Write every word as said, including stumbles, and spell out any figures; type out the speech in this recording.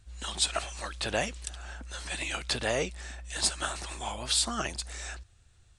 Notes and homework today. The video today is about the law of sines.